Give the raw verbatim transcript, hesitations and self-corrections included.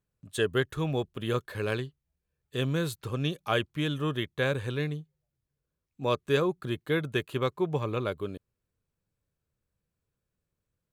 ଯେବେଠୁ ମୋ' ପ୍ରିୟ ଖେଳାଳି MS. Dhoni I P L ରୁ ରିଟାୟାର ହେଲେଣି, ମତେ ଆଉ କ୍ରିକେଟ୍ ଦେଖିବାକୁ ଭଲ ଲାଗୁନି ।